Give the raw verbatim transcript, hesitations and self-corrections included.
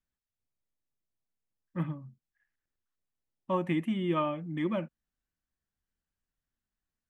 Ờ, ờ thế thì ờ, nếu mà